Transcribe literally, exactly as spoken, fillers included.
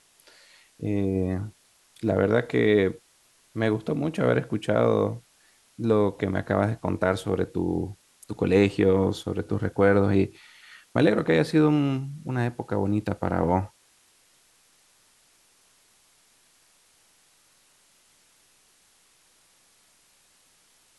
Eh, la verdad que me gustó mucho haber escuchado lo que me acabas de contar sobre tu, tu colegio, sobre tus recuerdos y me alegro que haya sido un- una época bonita para vos.